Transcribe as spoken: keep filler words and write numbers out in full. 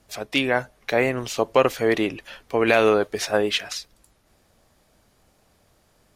Fatiga cae en un sopor febril, poblado de pesadillas.